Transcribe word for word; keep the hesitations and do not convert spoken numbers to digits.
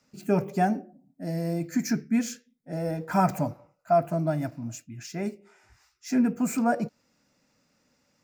dikdörtgen e, küçük bir e, karton. Kartondan yapılmış bir şey. Şimdi pusula